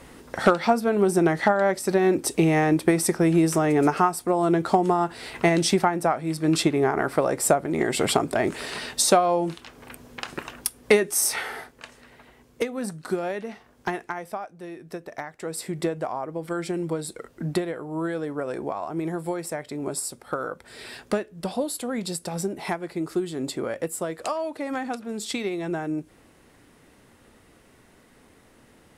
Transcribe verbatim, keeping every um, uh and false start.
her husband was in a car accident and basically he's laying in the hospital in a coma, and she finds out he's been cheating on her for like seven years or something. So it's it was good. I, I thought the, that the actress who did the Audible version was did it really, really well. I mean, her voice acting was superb. But the whole story just doesn't have a conclusion to it. It's like, oh, okay, my husband's cheating, and then